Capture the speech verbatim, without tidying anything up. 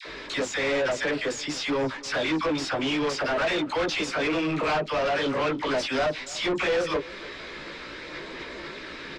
que hacer, hacer ejercicio, salir con mis amigos, agarrar el coche y salir un rato a dar el rol por la ciudad, siempre es lo